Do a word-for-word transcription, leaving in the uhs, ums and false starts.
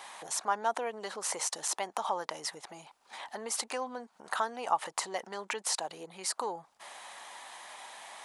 My mother and little sister spent the holidays with me, and Mister Gilman kindly offered to let Mildred study in his school.